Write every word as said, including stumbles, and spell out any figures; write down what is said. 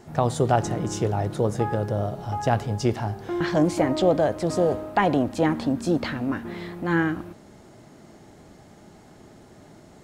告诉大家一起来做这个的呃家庭祭坛。很想做的就是带领家庭祭坛嘛，那。